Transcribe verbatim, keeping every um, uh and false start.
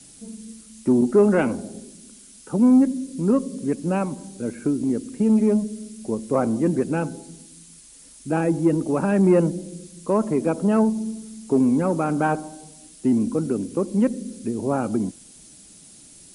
chủ trương rằng thống nhất nước Việt Nam là sự nghiệp thiêng liêng của toàn dân Việt Nam. Đại diện của hai miền có thể gặp nhau, cùng nhau bàn bạc, tìm con đường tốt nhất để hòa bình